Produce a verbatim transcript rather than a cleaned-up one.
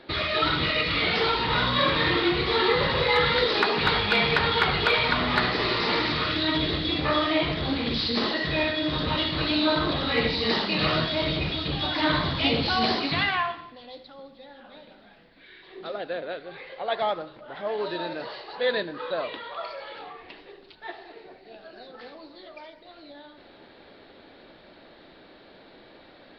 I like that. that, that. I like all the, the holding and the spinning and stuff.